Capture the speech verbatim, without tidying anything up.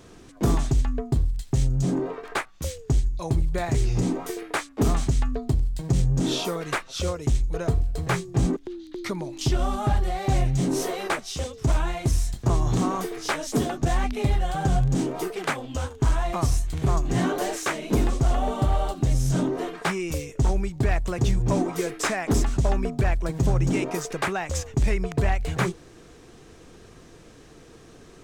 Uh. Oh, we back. Uh. Shorty, shorty, what up? Come on. Shorty, say what's your price? Uh-huh. Just to back it up, you can hold my ice. Uh, uh. Now let's say you owe me something. Yeah, owe me back like you owe your tax. Owe me back like forty acres to blacks. Pay me back when